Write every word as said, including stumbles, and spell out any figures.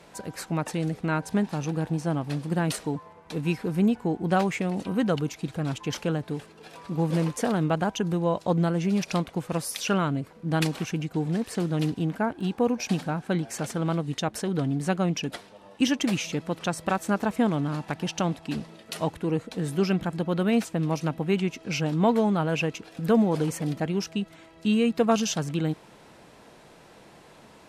z ekshumacyjnych na cmentarzu garnizonowym w Gdańsku. W ich wyniku udało się wydobyć kilkanaście szkieletów. Głównym celem badaczy było odnalezienie szczątków rozstrzelanych Danuty Siedzikówny, pseudonim Inka, i porucznika Feliksa Selmanowicza, pseudonim Zagończyk. I rzeczywiście podczas prac natrafiono na takie szczątki, o których z dużym prawdopodobieństwem można powiedzieć, że mogą należeć do młodej sanitariuszki i jej towarzysza z Wileńskiego.